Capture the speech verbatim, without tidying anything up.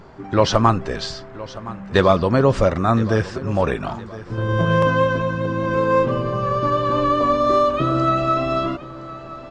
Los amantes, de Baldomero Fernández Moreno.